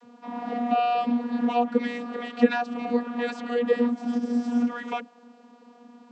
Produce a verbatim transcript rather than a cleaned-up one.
Welcoming, we can ask for more. Yes, great days. Very much.